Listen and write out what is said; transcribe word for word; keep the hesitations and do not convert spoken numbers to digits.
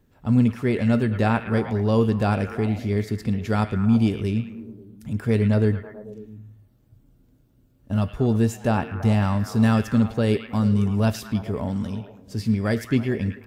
I'm going to create another dot right below the dot I created here, so it's going to drop immediately, and create another, and I'll pull this dot down, so now it's going to play on the left speaker only. So it's going to be right speaker and